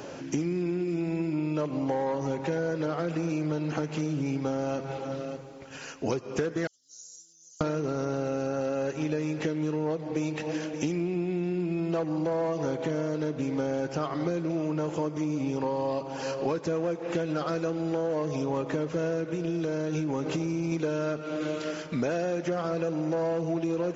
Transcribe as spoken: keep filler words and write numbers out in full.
إن الله كان عليما حكيما واتبع إليك من ربك إن الله كان بما تعملون خبيرا وتوكل على الله وكفى بالله وكيلا ما جعل الله لرجل